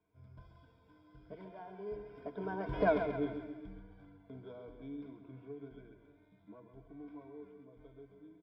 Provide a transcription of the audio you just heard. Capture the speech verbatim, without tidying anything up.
Kali katuma gastaudi ngabi utuzolele mabukumu mawotu makaleti